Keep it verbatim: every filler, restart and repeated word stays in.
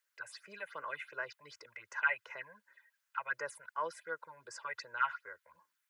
das viele von euch vielleicht nicht im Detail kennen, aber dessen Auswirkungen bis heute nachwirken.